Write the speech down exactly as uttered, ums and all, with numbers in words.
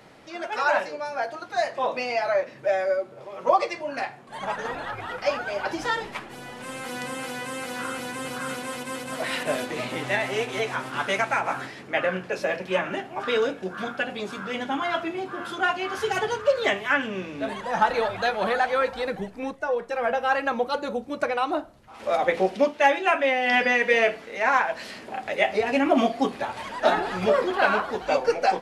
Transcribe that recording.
තියෙන කාල සීමාව ඇතුළත මේ අර රෝගෙ තිබුණේ නැහැ. ඇයි මේ අතිසාරේ? ඒ ඒ අපේ කතාව මැඩම්ට සර්ට කියන්නේ අපේ ওই කුක් මුත්තට පින් සිද්ධ වෙන තමයි අපි මේ කුක් සුරාගේට සිගඩටත් ගෙනියන්නේ. අන්න හරි දැන් ඔහෙලාගේ ඔය කියන කුක් මුත්ත ඔච්චර වැඩ කාරෙන්න මොකද්ද ඔය කුක් මුත්තගේ නම? අපේ කුක් මුත්ත ඇවිල්ලා මේ මේ එයා එයාගේ නම මුක්කුත්තා. මුක්කුත්තා මුක්කුත්තා